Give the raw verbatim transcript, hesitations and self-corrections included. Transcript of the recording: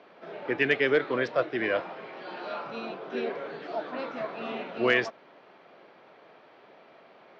que tiene que ver con esta actividad. ¿Qué, qué ofrece? ¿Qué, qué... Pues